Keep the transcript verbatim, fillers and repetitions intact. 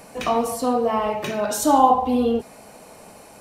Also like uh, shopping.